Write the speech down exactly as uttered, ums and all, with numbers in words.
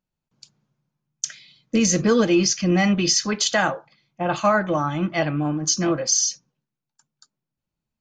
These abilities can then be switched out at a hard line at a moment's notice.